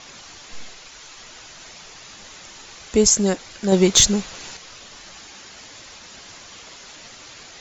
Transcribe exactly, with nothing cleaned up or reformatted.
песня навечно